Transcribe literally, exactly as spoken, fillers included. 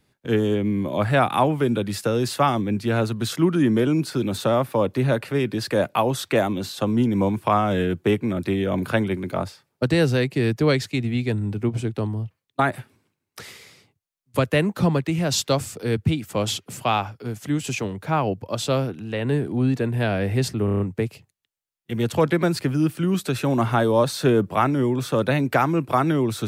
Øhm, og her afventer de stadig svar, men de har altså besluttet i mellemtiden at sørge for, at det her kvæg, det skal afskærmes som minimum fra øh, bækken og det omkringliggende græs. Og det er altså ikke, det var ikke sket i weekenden, da du besøgte området? Nej. Hvordan kommer det her stof, P F O S, fra flyvestationen Karup og så lande ude i den her Hesselund Bæk? Jamen, jeg tror, det man skal vide, flyvestationer har jo også brandøvelser, og der er en gammel brandøvelse,